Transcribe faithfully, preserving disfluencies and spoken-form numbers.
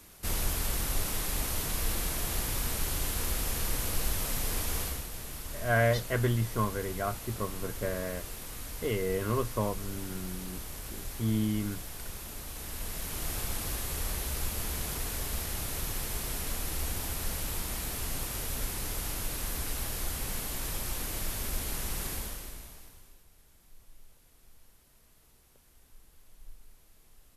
È, è bellissimo avere i gatti proprio perché, eh, non lo so, mh, si...